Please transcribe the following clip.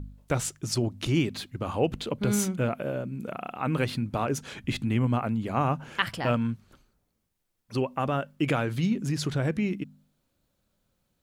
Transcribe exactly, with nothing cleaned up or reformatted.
das so geht überhaupt, ob das mhm. äh, äh, anrechenbar ist. Ich nehme mal an, ja. Ach klar. Ähm, so, aber egal wie, sie ist total happy.